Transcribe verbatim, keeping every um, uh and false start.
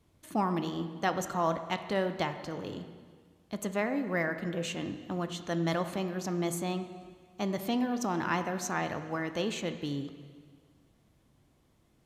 deformity that was called ectrodactyly. It's a very rare condition in which the middle fingers are missing and the fingers on either side of where they should be